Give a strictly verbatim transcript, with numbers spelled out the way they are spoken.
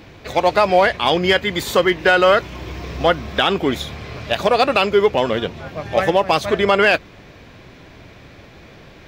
এশ টকা মই আউনীআটী বিশ্ববিদ্যালয়ক মই দান কৰিছোঁ। এশ টকাটো দান কৰিব পাৰোঁ নহয় জানো? অসমৰ পাঁচ কোটি মানুহে